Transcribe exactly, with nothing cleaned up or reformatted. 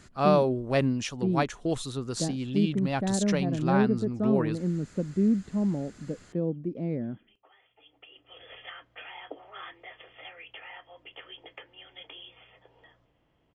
Oh, when shall the white horses of the sea lead me out to strange lands and glorious... in the subdued tumult that filled the air. Requesting people to stop travel, unnecessary travel between the communities.